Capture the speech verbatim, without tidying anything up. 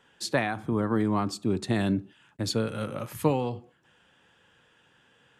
staff, whoever he wants to attend, has a, a full